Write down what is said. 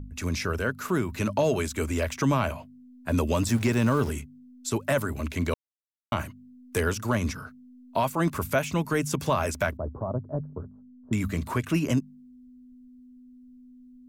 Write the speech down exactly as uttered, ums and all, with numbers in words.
to ensure their crew can always go the extra mile. And the ones who get in early so everyone can go on time. There's Grainger, offering professional-grade supplies backed by product experts so you can quickly and